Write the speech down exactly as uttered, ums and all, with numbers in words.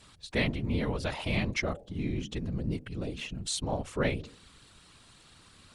Standing near was a hand truck used in the manipulation of small freight.